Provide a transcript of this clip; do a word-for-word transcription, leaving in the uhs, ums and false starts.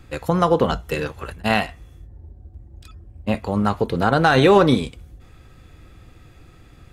えこんなことなってるよ、これね。ね、こんなことならないように、